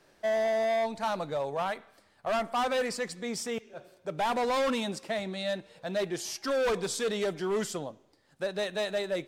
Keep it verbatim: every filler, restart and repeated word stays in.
long time ago, right? Around five eighty-six B C, the Babylonians came in and they destroyed the city of Jerusalem. They, they, they, they